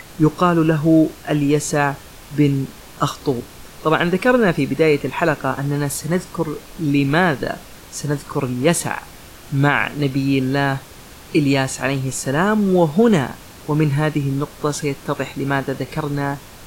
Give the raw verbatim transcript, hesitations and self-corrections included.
يقال له اليسع بن أخطوب. طبعا ذكرنا في بداية الحلقة أننا سنذكر لماذا سنذكر اليسع مع نبي الله إلياس عليه السلام، وهنا ومن هذه النقطة سيتضح لماذا ذكرنا